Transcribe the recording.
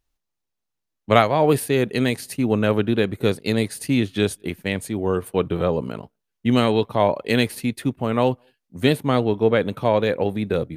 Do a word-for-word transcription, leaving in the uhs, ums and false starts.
But I've always said N X T will never do that because N X T is just a fancy word for developmental. You might as well call N X T two point oh. Vince might as well go back and call that O V W.